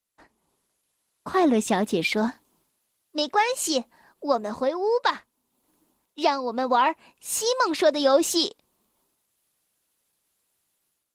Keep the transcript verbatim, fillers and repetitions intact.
快乐小姐说：“没关系，我们回屋吧。让我们玩西蒙说的游戏。”